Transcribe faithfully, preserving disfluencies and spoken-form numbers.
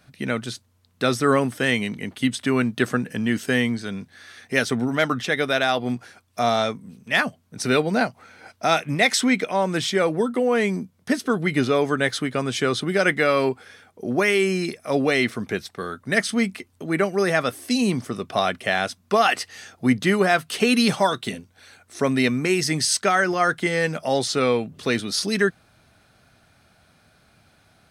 you know, just does their own thing and, and keeps doing different and new things. And yeah, so remember to check out that album uh, now. It's available now. Uh, next week on the show, we're going, Pittsburgh week is over next week on the show. So we got to go way away from Pittsburgh. Next week, we don't really have a theme for the podcast, but we do have Katie Harkin from the amazing Skylarkin, also plays with Sleater.